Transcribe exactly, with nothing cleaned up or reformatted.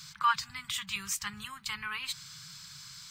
Cotton introduced a new generation